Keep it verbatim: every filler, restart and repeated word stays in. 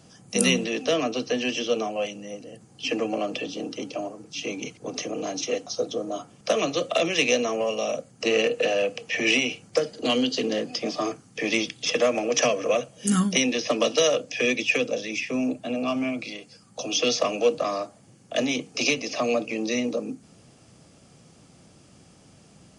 근데 또 나도 전주주소 나와 있네. 신도문안 되진 대장으로 지기 오티만한지 서조나 당연히 아메리카에 나와라 대 퓨리 딱 남지네 팀상 퓨리 싫어만 못 잡으러 근데 선바다 퓨기 쳐다 리슝 아는 가면기 검수 상보다 아니 되게 디상만 윤진도